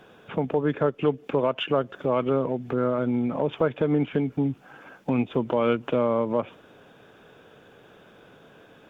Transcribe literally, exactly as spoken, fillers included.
vom Bobbycar Club beratschlagt gerade, ob wir einen Ausweichtermin finden. Und sobald da was